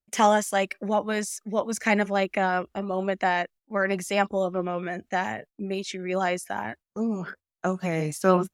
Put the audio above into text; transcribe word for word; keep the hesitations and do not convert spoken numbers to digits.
tell us like what was what was kind of like a, a moment that, or an example of a moment that made you realize that? Ooh, okay. So